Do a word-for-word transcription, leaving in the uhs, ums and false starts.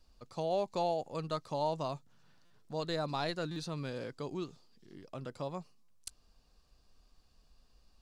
Kåre går undercover, hvor det er mig, der ligesom øh, går ud undercover.